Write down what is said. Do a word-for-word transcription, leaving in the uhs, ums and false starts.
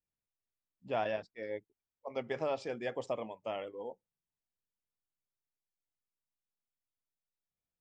Ya, ya, es que cuando empiezas así el día cuesta remontar, ¿eh? Luego.